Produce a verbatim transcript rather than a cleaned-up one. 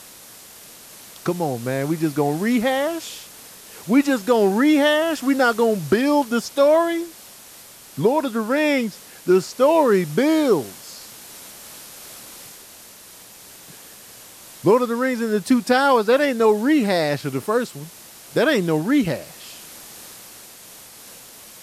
Come on, man. We just gonna rehash? We just gonna rehash? We not gonna build the story? Lord of the Rings, the story builds. Lord of the Rings and the Two Towers, that ain't no rehash of the first one. That ain't no rehash.